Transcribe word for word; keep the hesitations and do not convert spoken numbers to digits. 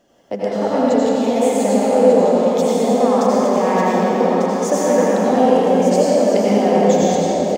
ve daha önceki en sıcak koridor iki bin on altıdaki geldiğinde sıfır virgül on yedi derece özelinde ölçmüştü.